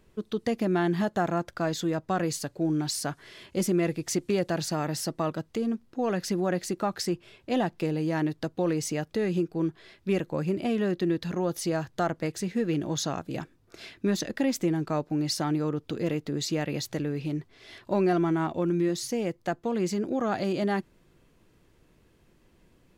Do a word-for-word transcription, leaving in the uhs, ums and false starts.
jouduttu tekemään hätäratkaisuja parissa kunnassa. Esimerkiksi Pietarsaaressa palkattiin puoleksi vuodeksi kaksi eläkkeelle jäänyttä poliisia töihin, kun virkoihin ei löytynyt ruotsia tarpeeksi hyvin osaavia. Myös Kristiinan kaupungissa on jouduttu erityisjärjestelyihin. Ongelmana on myös se, että poliisin ura ei enää